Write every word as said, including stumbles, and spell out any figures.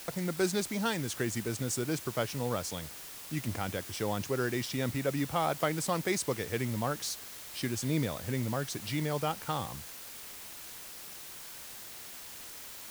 talking the business behind this crazy business that is professional wrestling. You can contact the show on Twitter at H T M P W Pod, find us on Facebook at Hitting the Marks, shoot us an email at hitting the marks at gmail dot com.